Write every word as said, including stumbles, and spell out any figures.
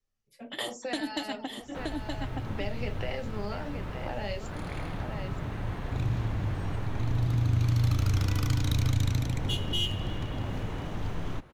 O sea, o sea, ver gente desnuda, gente para eso, para eso.